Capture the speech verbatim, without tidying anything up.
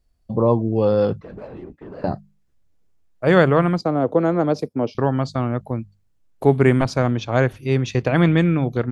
ابراج وكباري وكده يعني. ايوه، اللي هو انا مثلا اكون انا ماسك مشروع مثلا، وليكن كوبري مثلا، مش عارف ايه، مش هيتعمل منه غير